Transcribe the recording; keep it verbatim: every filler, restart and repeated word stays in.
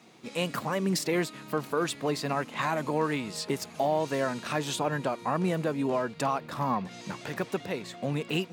and climbing stairs for first place in our categories. It's all there on kaiserslautern dot army m w r dot com. Now pick up the pace. Only eight